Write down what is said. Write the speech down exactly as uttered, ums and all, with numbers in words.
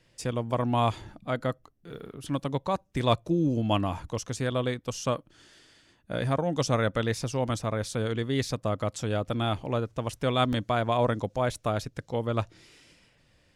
Siellä on varmaan aika, sanotaanko kattila kuumana, koska siellä oli tuossa ihan runkosarjapelissä Suomen sarjassa jo yli viisisataa katsojaa. Tänään oletettavasti on lämmin päivä, aurinko paistaa ja sitten kun on vielä